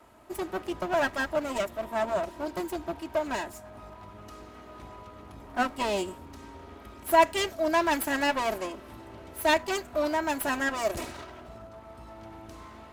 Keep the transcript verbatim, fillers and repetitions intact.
Un poquito para acá con ellas, por favor. Júntense un poquito más. Ok. Saquen una manzana verde. Saquen una manzana verde.